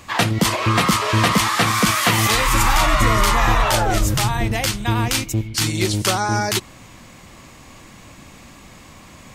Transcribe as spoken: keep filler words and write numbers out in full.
This is how we do it. It's Friday night. See, it's Friday.